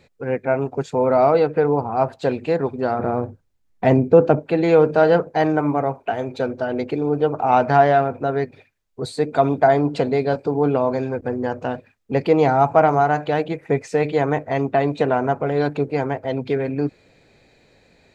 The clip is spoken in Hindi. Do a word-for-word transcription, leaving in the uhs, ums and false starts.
रिटर्न कुछ हो रहा हो या फिर वो हाफ चल के रुक जा रहा हो। एन तो तब के लिए होता है जब एन नंबर ऑफ टाइम चलता है, लेकिन वो जब आधा या मतलब एक उससे कम टाइम चलेगा तो वो लॉग एन में बन जाता है। लेकिन यहाँ पर हमारा क्या है कि फिक्स है कि हमें एन टाइम चलाना पड़ेगा, क्योंकि हमें एन की वैल्यू